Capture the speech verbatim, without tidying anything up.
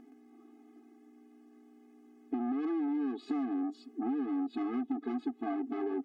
In modern neuroScience, neurons are often classified by their